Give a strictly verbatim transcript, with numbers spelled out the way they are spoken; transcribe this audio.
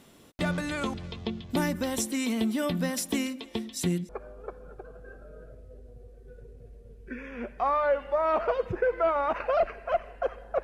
My bestie and your bestie sit. Alright, boss.